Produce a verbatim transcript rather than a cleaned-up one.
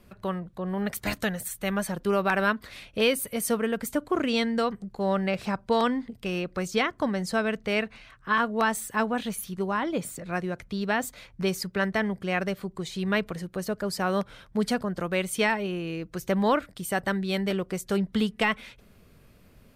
con, con un experto en estos temas, Arturo Barba, es, es sobre lo que está ocurriendo con eh, Japón, que pues ya comenzó a verter aguas, aguas residuales radioactivas de su planta nuclear de Fukushima y por supuesto ha causado mucha controversia, eh, pues temor quizá también de lo que esto implica.